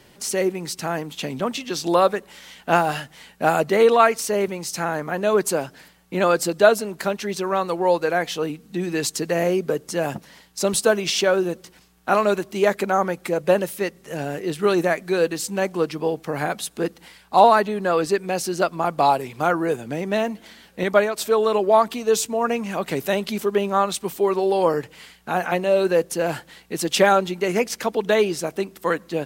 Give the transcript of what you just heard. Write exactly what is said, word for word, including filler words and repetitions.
savings times change. Don't you just love it? Uh, uh, daylight savings time. I know it's a, you know, it's a dozen countries around the world that actually do this today, but uh, some studies show that, I don't know that the economic uh, benefit uh, is really that good. It's negligible perhaps, but all I do know is it messes up my body, my rhythm. Amen? Anybody else feel a little wonky this morning? Okay, thank you for being honest before the Lord. I, I know that uh, it's a challenging day. It takes a couple days, I think, for it to